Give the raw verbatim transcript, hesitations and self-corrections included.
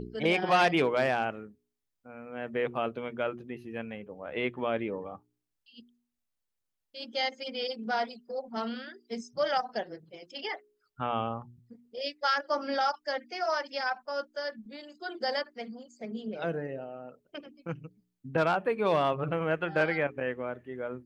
एक बार ही होगा यार, मैं बेफालतू में गलत डिसीजन नहीं लूंगा, एक बार ही होगा। ठीक है, फिर एक बारी को हम इसको लॉक कर देते हैं, ठीक है। हाँ एक बार को हम लॉक करते हैं और ये आपका उत्तर बिल्कुल गलत नहीं, सही है। अरे यार डराते क्यों आप? मैं तो डर गया था एक बार की गलत